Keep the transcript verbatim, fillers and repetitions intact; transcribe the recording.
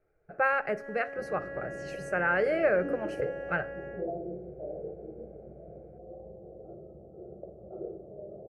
Pas être ouverte le soir, quoi. Si je suis salariée, heu, comment je fais? Voilà.